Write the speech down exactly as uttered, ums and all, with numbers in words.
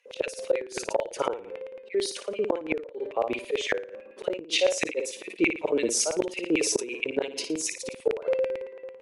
Chess players of all time. Here's twenty-one-year-old Bobby Fischer, playing chess against fifty opponents simultaneously in nineteen sixty-four.